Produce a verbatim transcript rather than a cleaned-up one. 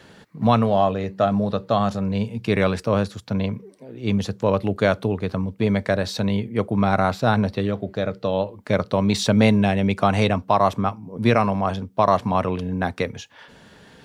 manuaalia tai muuta tahansa, niin kirjallista ohjeistusta, niin ihmiset voivat lukea ja tulkita, mutta viime kädessä niin joku määrää säännöt ja joku kertoo, kertoo missä mennään ja mikä on heidän paras, viranomaisen paras mahdollinen näkemys.